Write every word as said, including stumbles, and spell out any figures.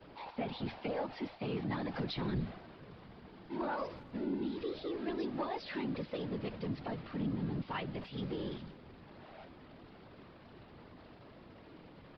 said he failed to save Nanako-chan. Well, maybe he really was trying to save the victims by putting them inside the T V.